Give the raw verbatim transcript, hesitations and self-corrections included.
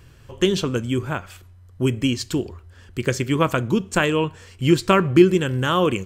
potential that you have with this tool. Because if you have a good title, you start building an audience.